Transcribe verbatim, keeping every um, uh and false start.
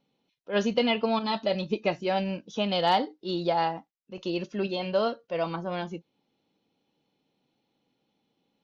Pero sí tener como una planificación general y ya de que ir fluyendo, pero más o menos sí.